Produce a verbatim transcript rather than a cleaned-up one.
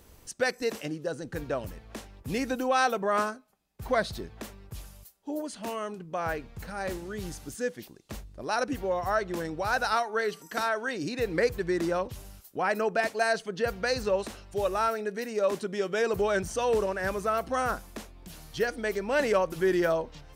Expect it, and he doesn't condone it. Neither do I, LeBron. Question: who was harmed by Kyrie specifically? A lot of people are arguing, why the outrage for Kyrie? He didn't make the video. Why no backlash for Jeff Bezos for allowing the video to be available and sold on Amazon Prime? Jeff making money off the video,